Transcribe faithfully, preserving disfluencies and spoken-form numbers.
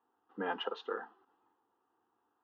Manchester.